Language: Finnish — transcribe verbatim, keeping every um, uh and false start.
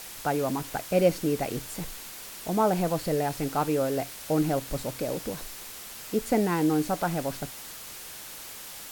tajuamatta edes niitä itse. Omalle hevoselle ja sen kavioille on helppo sokeutua. Itse näen noin sata hevosta